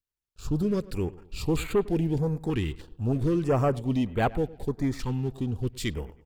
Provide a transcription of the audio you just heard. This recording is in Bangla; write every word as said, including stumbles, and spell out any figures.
শুধুমাত্র শস্য পরিবহন করে মুঘল জাহাজগুলি ব্যাপক ক্ষতির সম্মুখীন হচ্ছিল।